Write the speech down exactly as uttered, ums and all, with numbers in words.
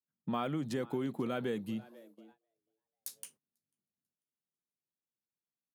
Màálù jẹ koríko lábẹ́ igi.